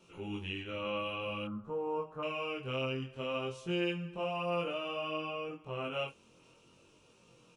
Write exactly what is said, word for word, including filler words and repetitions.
Kudiran pokadaita sen paran para